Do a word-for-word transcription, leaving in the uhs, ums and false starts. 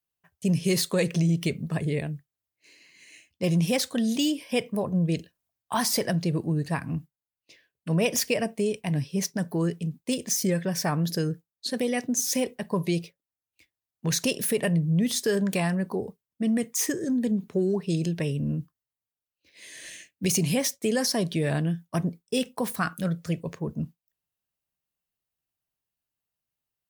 Din hest går ikke lige igennem barrieren. Lad din hest gå lige hen, hvor den vil, også selvom det er ved udgangen. Normalt sker der det, at når hesten er gået en del cirkler samme sted, så vælger den selv at gå væk. Måske finder den et nyt sted, den gerne vil gå, men med tiden vil den bruge hele banen. Hvis din hest stiller sig i et hjørne, og den ikke går frem, når du driver på den,